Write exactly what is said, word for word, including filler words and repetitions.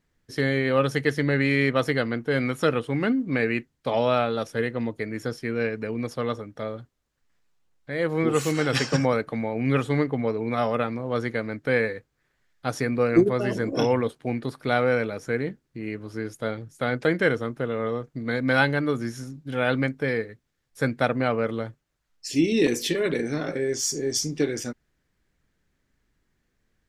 Sí, ahora sí que sí me vi básicamente en ese resumen, me vi toda la serie como quien dice así de, de una sola sentada. Eh, fue un Uf, resumen así como de, como un resumen como de una hora, ¿no? Básicamente haciendo una énfasis en hora. todos los puntos clave de la serie. Y pues sí, está, está, está interesante, la verdad. Me, me dan ganas de s- realmente sentarme a verla. Sí, es chévere, esa- es, es interesante.